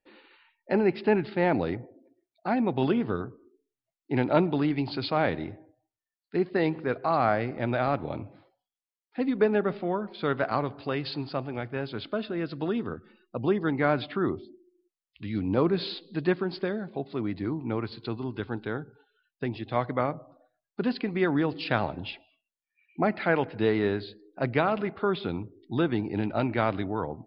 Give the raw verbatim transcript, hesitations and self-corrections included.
And an extended family, I'm a believer in an unbelieving society. They think that I am the odd one. Have you been there before, sort of out of place in something like this, especially as a believer, a believer in God's truth? Do you notice the difference there? Hopefully we do. Notice it's a little different there, things you talk about. But this can be a real challenge. My title today is A Godly Person Living in an Ungodly World.